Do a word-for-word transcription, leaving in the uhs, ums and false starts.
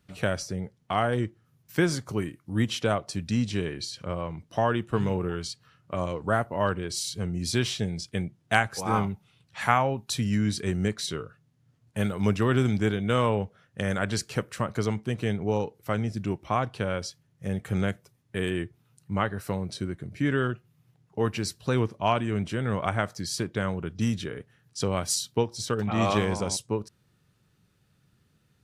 podcasting, I physically reached out to D Js, um, party promoters, uh, rap artists, and musicians, and asked wow. them how to use a mixer. And a majority of them didn't know. And I just kept trying, because I'm thinking, well, if I need to do a podcast and connect a microphone to the computer or just play with audio in general, I have to sit down with a D J. So I spoke to certain oh. D Js. I spoke to